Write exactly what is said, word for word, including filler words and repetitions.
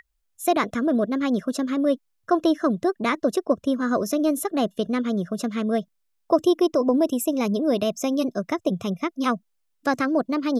Giai đoạn tháng mười một năm hai nghìn không trăm hai mươi, công ty Khổng Tước đã tổ chức cuộc thi Hoa hậu doanh nhân sắc đẹp Việt Nam hai nghìn không trăm hai mươi. Cuộc thi quy tụ bốn mươi thí sinh là những người đẹp doanh nhân ở các tỉnh thành khác nhau. Vào tháng một năm hai nghìn